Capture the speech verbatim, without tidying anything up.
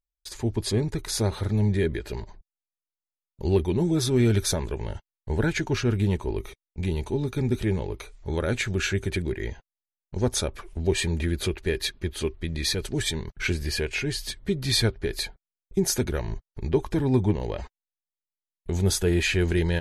у пациенток с сахарным диабетом. Лагунова Зоя Александровна, врач-акушер-гинеколог, гинеколог-эндокринолог, врач высшей категории. WhatsApp восемь девятьсот пять пятьсот пятьдесят восемь шестьдесят шесть пятьдесят пять. Инстаграм доктор Лагунова. В настоящее время